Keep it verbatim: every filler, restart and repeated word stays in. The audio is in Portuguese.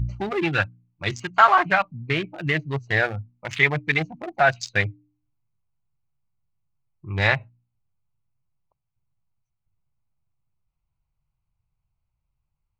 fundo ainda. Mas você tá lá já bem pra dentro do oceano. Achei uma experiência fantástica isso aí, né?